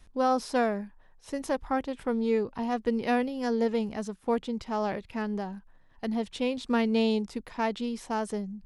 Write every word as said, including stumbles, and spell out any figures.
Well, sir, since I parted from you, I have been earning a living as a fortune-teller at Kanda, and have changed my name to Kaji Sazin.